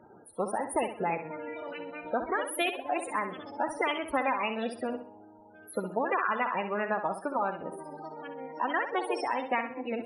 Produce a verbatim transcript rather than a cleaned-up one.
Es muss ein Zelt bleiben. Doch nun seht euch an, was für eine tolle Einrichtung zum Wohle aller Einwohner daraus geworden ist. Erneut möchte ich allen danken, die uns